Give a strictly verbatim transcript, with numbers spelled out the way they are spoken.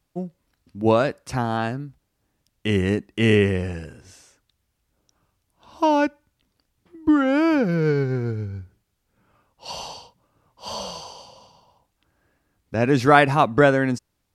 what time it is. Hot breath. That is right, hot brethren and